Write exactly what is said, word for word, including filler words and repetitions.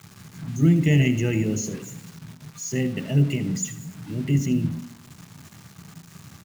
"Drink and enjoy yourself," said the alchemist, noticing